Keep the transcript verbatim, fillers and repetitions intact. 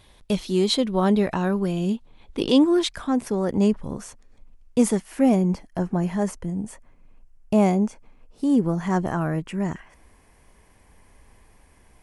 If you should wander our way, the English consul at Naples is a friend of my husband's, and he will have our address.